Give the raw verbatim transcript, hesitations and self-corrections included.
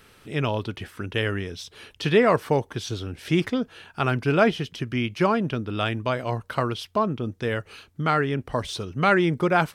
in all the different areas. Today our focus is on fecal, and I'm delighted to be joined on the line by our correspondent there, Marion Purcell. Marion, good afternoon.